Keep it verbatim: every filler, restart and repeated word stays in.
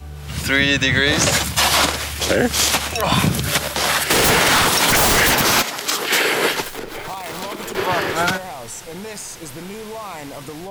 Three degrees. Sure. Hi, welcome to the warehouse, and this is the new line of the